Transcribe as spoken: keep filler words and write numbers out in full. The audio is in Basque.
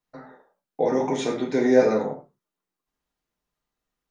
Oroko santutegia dago.